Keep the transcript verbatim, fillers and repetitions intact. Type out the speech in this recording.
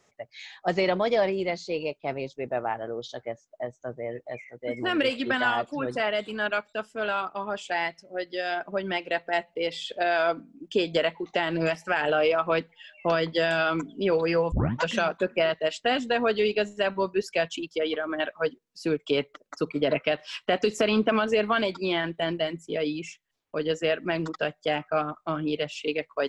Azért a magyar hírességek kevésbé bevállalósak, ezt, ezt azért, ezt azért nemrégiben a Kulcsár Edina rakta föl a, a hasát, hogy, hogy megrepett, és két gyerek után ő ezt vállalja, hogy, hogy jó, jó, fontos a tökéletes test, de hogy ő igazából büszke a csíkjaira, mert hogy szült két cuki gyereket. Tehát, hogy szerintem azért van egy ilyen tendencia is, hogy azért megmutatják a, a hírességek, hogy